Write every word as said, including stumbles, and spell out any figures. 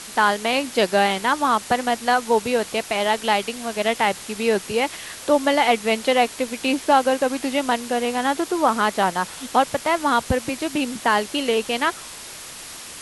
नैनीताल में एक जगह है ना, वहाँ पर मतलब वो भी होती है, पैराग्लाइडिंग वगैरह टाइप की भी होती है। तो मतलब एडवेंचर एक्टिविटीज़ का अगर कभी तुझे मन करेगा ना तो तू वहाँ जाना। और पता है वहाँ पर भी जो भीमताल की लेक है ना,